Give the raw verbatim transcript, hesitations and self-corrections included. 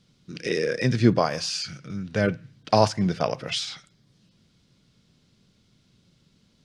uh, interview bias. They're asking developers.